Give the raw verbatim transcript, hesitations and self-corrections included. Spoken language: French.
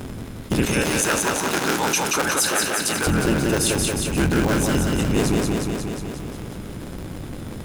Il exerce un rôle de vente commerciale, type de modélisation, lieu de loisirs et maison.